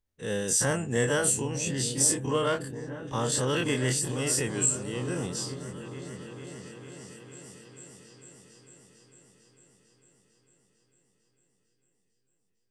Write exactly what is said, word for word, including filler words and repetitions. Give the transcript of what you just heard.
Ee, sen neden sonuç ilişkisi kurarak parçaları birleştirmeyi seviyorsun diyebilir miyiz?